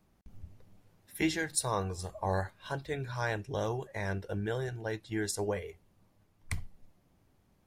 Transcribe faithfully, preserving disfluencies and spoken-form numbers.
Featured songs are "Hunting High and Low" and "A Million Light Years Away".